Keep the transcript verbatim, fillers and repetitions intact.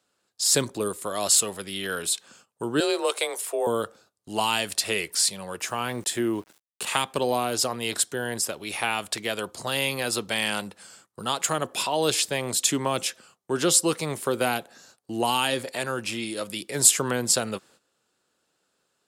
simpler for us over the years. We're really looking for live takes. You know, we're trying to capitalize on the experience that we have together playing as a band. We're not trying to polish things too much. We're just looking for that live energy of the instruments and the